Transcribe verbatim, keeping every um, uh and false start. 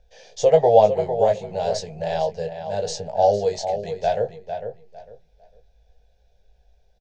So number one, we're recognizing now that medicine always can be better.